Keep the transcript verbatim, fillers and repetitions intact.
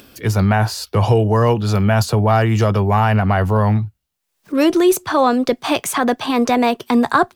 is a mess. The whole world is a mess, so why do you draw the line at my room? Rudely's poem depicts how the pandemic and the